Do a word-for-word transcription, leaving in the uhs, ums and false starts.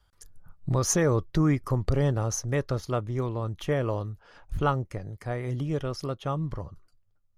Moseo tuj komprenas, metas la violonĉelon flanken kaj eliras la ĉambron.